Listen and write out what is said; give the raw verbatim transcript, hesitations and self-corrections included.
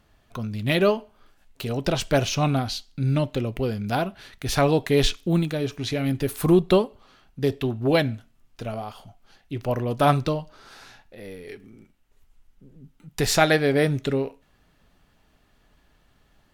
con dinero, que otras personas no te lo pueden dar, que es algo que es única y exclusivamente fruto de tu buen trabajo. Y por lo tanto, eh, te sale de dentro